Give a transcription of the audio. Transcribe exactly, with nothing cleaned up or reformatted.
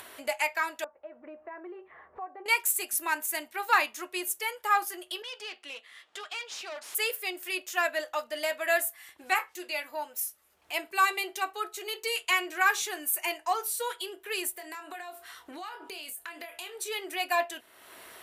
in the account of every family for the next six months and provide rupees ten thousand immediately to ensure safe and free travel of the laborers back to their homes. Employment opportunity and rations, and also increase the number of work days under M G N Rega to